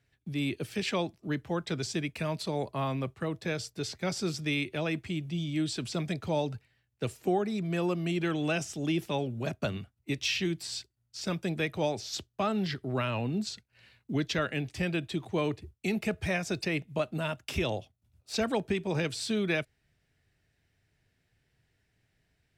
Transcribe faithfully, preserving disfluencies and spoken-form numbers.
The official report to the City Council on the protest discusses the L A P D use of something called the forty millimeter less lethal weapon. It shoots something they call sponge rounds, which are intended to, quote, incapacitate but not kill. Several people have sued after